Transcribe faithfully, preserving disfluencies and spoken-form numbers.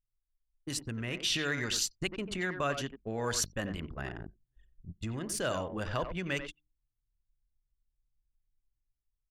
is to make sure you're sticking to your budget or spending plan. Doing so will help you make